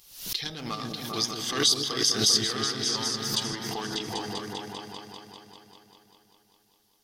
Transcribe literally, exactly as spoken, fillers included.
Kenema was the first place in Sierra Leone to report Ebola.